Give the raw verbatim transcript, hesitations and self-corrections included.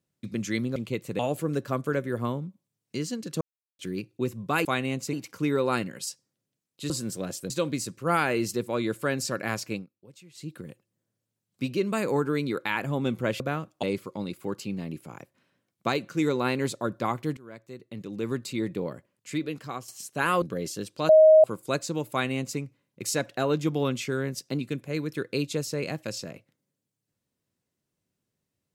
you've been dreaming of a kit today, all from the comfort of your home, isn't a total mystery with Byte financing clear aligners. Just less than. Just don't be surprised if all your friends start asking, what's your secret? Begin by ordering your at-home impression about all day for only fourteen ninety-five. Byte clear aligners are doctor-directed and delivered to your door. Treatment costs thousands of braces, plus for flexible financing, accept eligible insurance, and you can pay with your H S A F S A.